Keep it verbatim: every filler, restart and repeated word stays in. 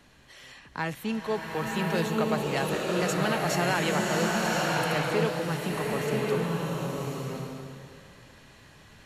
al cinco por ciento de su capacidad. La semana pasada había bajado hasta el cero coma cinco por ciento.